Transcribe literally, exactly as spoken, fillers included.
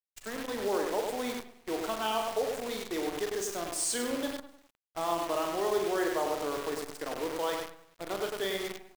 extremely worried. Hopefully it will come out. Hopefully they will get this done soon. Um, but I'm really worried about what the replacement's going to look like. Another thing